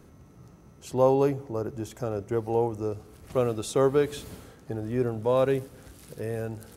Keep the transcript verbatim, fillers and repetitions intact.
slowly. Let it just kind of dribble over the front of the cervix into the uterine body, and